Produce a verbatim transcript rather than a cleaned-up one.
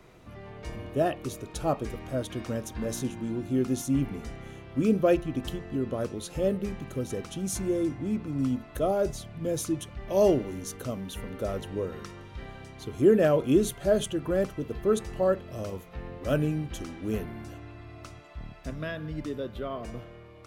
That is the topic of Pastor Grant's message we will hear this evening. We invite you to keep your Bibles handy because at G C A we believe God's message always comes from God's Word. So here now is Pastor Grant with the first part of Running to Win. A man needed a job.